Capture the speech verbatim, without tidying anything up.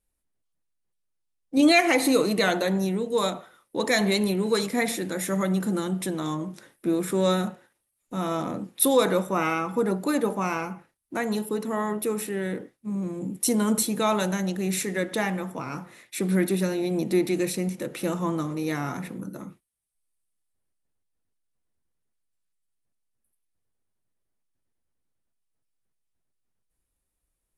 应该还是有一点儿的。你如果，我感觉你如果一开始的时候，你可能只能，比如说，呃，坐着滑或者跪着滑，那你回头儿就是，嗯，技能提高了，那你可以试着站着滑，是不是就相当于你对这个身体的平衡能力啊什么的？